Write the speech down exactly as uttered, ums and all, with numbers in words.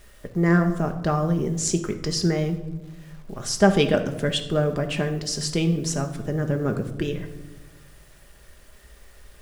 But now, thought Dolly in secret dismay, well, Stuffy got the first blow by trying to sustain himself with another mug of beer.